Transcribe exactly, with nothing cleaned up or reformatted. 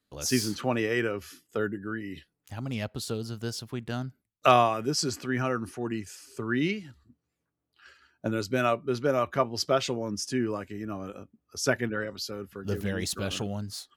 Season twenty-eight of Third Degree. How many episodes of this have we done? Uh, this is three hundred forty-three. And there's been a there's been a couple special ones too, like a, you know a, a secondary episode for the very special ones.